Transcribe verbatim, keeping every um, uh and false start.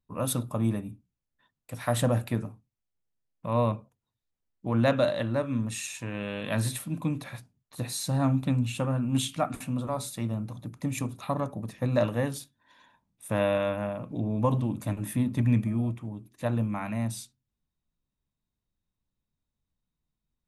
رئيس القبيلة دي. كانت حاجة شبه كده. اه. واللاب اللاب مش يعني زي ممكن تح- تحسها ممكن شبه، مش لا مش المزرعة السعيدة، انت كنت بتمشي وتتحرك وبتحل ألغاز. ف وبرضه كان في تبني بيوت وتتكلم مع ناس.